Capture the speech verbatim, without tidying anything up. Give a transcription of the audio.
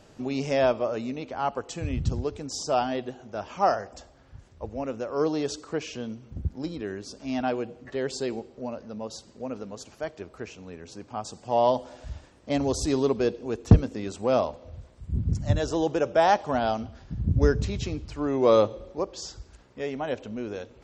We have a unique opportunity to look inside the heart of one of the earliest Christian leaders, and I would dare say one of the most one of the most effective Christian leaders, the Apostle Paul, and we'll see a little bit with Timothy as well. And as a little bit of background, we're teaching through, uh, whoops, yeah, you might have to move that.